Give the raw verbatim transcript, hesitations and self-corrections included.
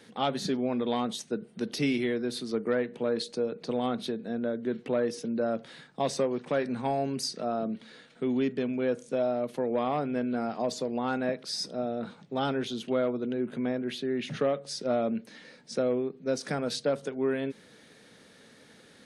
Obviously, we wanted to launch the, the T here. This was a great place to, to launch it, and a good place. And uh, also with Clayton Holmes, um, who we've been with uh, for a while, and then uh, also Line-X uh, liners as well with the new Commander Series trucks. Um, so that's kind of stuff that we're in.